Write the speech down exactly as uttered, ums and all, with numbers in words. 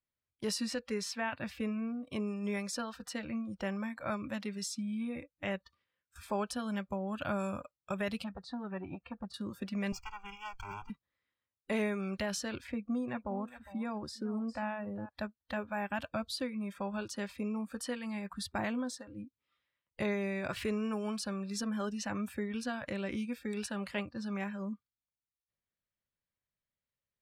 Jeg synes, at det er svært at finde en nuanceret fortælling i Danmark om, hvad det vil sige at få foretaget en abort, og, og hvad det kan betyde, og hvad det ikke kan betyde for de mennesker, der vælger at gøre det. Øhm, da jeg selv fik min abort for fire år siden, der, der, der var jeg ret opsøgende i forhold til at finde nogle fortællinger, jeg kunne spejle mig selv i. Øh, og finde nogen, som ligesom havde de samme følelser, eller ikke følelser omkring det, som jeg havde.